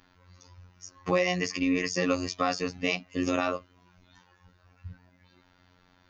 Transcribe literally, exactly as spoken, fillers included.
pueden describirse los espacios de Eldorado.